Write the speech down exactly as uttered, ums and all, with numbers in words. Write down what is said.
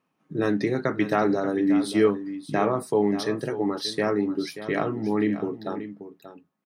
L'antiga capital de la divisió d'Aba fou un centre comercial i industrial molt important.